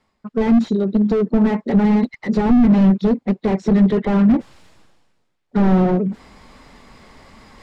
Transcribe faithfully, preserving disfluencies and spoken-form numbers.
Plan ছিল কিন্তু কোনো একটা মানে যাওয়া হয় না আর কি একটা অ্যাক্সিডেন্টের কারণে। আহ